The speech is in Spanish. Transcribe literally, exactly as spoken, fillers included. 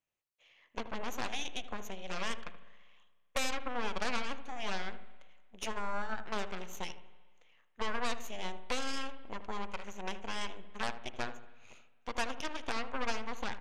Después de salir y conseguir la beca. Pero como yo trabajaba y estudiaba, yo la utilicé. Luego me accidenté, no pude meter ese semestre en prácticas. Total es que me estaban cubriendo, o sea,